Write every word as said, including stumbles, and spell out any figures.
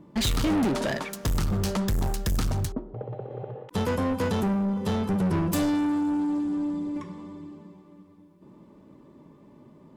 हिंदी पर।